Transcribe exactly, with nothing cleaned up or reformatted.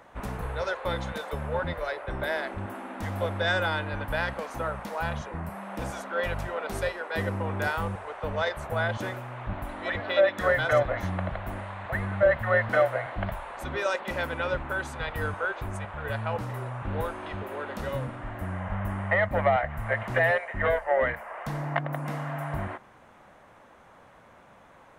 Another function is the warning light in the back. You put that on and the back will start flashing. This is great if you want to set your megaphone down with the lights flashing, communicating your message. Building. Please evacuate building. This would be like you have another person on your emergency crew to help you warn people where to go. Amplivox, extend your voice.